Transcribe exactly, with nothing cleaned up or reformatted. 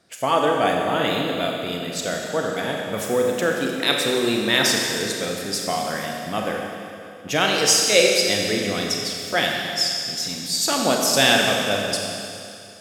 Father by lying about being a star quarterback before the turkey absolutely massacres both his father and mother. Johnny escapes and rejoins his friends. He seems somewhat sad about that as